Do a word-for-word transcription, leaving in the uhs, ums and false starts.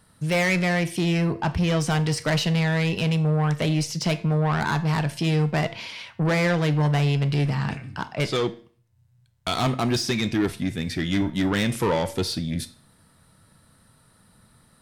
Very, very few appeals on discretionary anymore. They used to take more. I've had a few, but rarely will they even do that. Uh, it, so I'm I'm just thinking through a few things here. You you ran for office, so you